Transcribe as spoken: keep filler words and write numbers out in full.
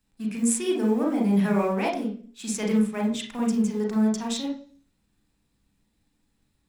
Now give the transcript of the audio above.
"You can see the woman in her already," she said in French, pointing to little Natasha.